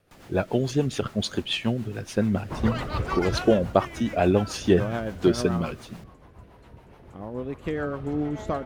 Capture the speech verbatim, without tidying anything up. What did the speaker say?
La onzième circonscription de la Seine-Maritime correspond en partie à l'ancienne de Seine-Maritime.